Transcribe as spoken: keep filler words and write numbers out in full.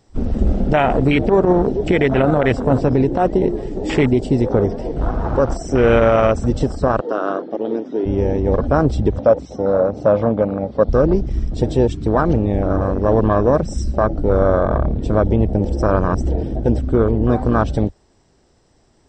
Da, viitorul cere de la noi responsabilitate și decizii corecte. Poate să, să decizi soarta Parlamentului European și deputații să, să ajungă în fotolii și acești oameni, la urma lor, să facă ceva bine pentru țara noastră. Pentru că noi cunoaștem